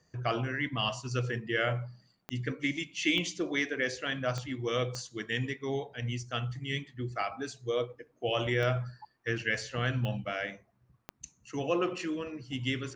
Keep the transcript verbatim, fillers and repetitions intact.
culinary masters of India. He completely changed the way the restaurant industry works with Indigo, and he's continuing to do fabulous work at Qualia, his restaurant in Mumbai. Through all of June, he gave us